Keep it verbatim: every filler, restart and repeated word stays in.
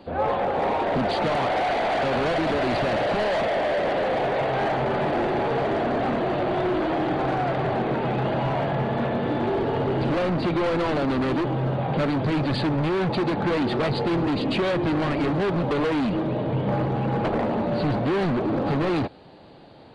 Good start over everybody's head. Four. Plenty going on in the middle. Kevin Peterson new to the crease. West Indies chirping like you wouldn't believe. This is brilliant for me.